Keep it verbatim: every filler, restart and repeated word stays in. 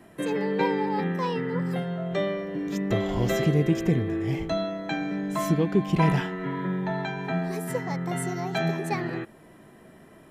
背の目が赤いの。きっと宝石でできてるんだね。すごく綺麗だ。もし私が人じゃな